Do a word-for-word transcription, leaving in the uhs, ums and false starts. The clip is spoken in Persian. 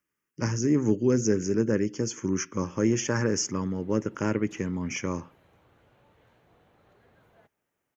لحظه وقوع زلزله در یکی از فروشگاه‌های شهر اسلام آباد غرب کرمانشاه